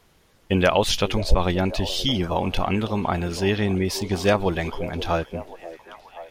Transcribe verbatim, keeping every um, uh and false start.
In der Ausstattungsvariante Chi war unter anderem eine serienmäßige Servolenkung enthalten.